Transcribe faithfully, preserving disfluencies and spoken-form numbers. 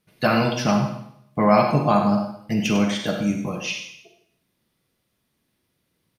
Donald Trump, Barack Obama, and George W. Bush.